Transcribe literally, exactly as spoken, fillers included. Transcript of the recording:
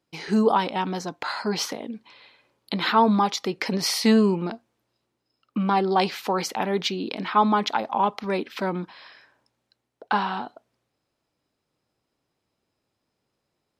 who I am as a person and how much they consume my life force energy and how much I operate from uh,